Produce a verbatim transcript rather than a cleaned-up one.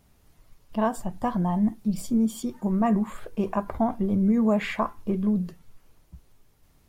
Grâce à Tarnan, il s'initie au malouf et apprend les muwashshahs et l'oud.